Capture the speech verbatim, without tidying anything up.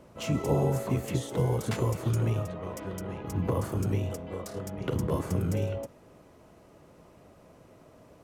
You off if you start to buffer me, buffer me, don't buffer me.